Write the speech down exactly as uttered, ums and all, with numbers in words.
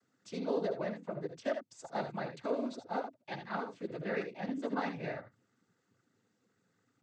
tingle that went from the tips of my toes up and out through the very ends of my hair.